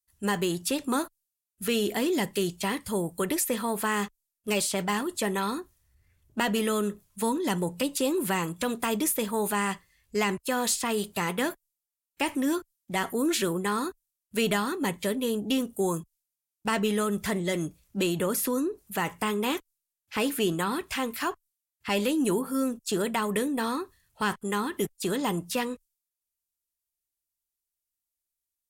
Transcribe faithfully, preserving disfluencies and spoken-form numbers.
mà bị chết mất, vì ấy là kỳ trả thù của Đức Giê-hô-va, Ngài sẽ báo cho nó. Babylon vốn là một cái chén vàng trong tay Đức Giê-hô-va, làm cho say cả đất. Các nước đã uống rượu nó, vì đó mà trở nên điên cuồng. Babylon thình lình bị đổ xuống và tan nát. Hãy vì nó than khóc, hãy lấy nhũ hương chữa đau đớn nó, hoặc nó được chữa lành chăng?